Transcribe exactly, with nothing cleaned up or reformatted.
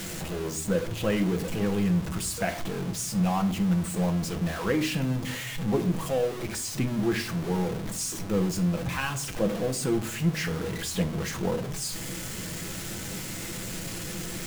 that play with alien perspectives, non-human forms of narration, and what you call extinguished worlds, those in the past but also future extinguished worlds.